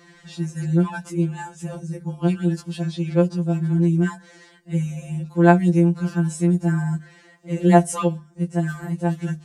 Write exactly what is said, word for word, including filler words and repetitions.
שזה לא מתאים לה, זה, זה גורם לי לתחושה שהיא לא טובה ולא נעימה. כולם יודעים ככה לשים את ה... לעצור את ההקלטה.